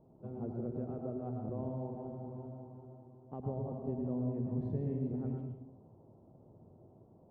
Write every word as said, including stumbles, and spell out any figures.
و حضرت ابوالاحرار ابا عبدالله الحسین هم